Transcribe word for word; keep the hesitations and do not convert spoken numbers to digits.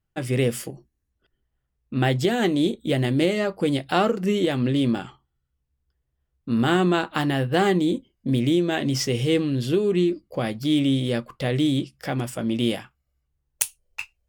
virefu. Majani yanamea kwenye ardhi ya mlima. Mama anadhani milima ni sehemu nzuri kwa ajili ya kutalii kama familia.